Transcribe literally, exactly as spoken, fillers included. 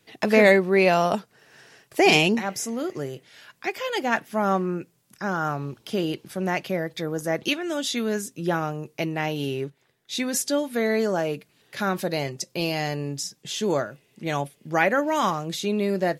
a very real thing. Absolutely. I kind of got from um, Kate, from that character, was that even though she was young and naive, she was still very, like, confident and sure. You know, right or wrong, she knew that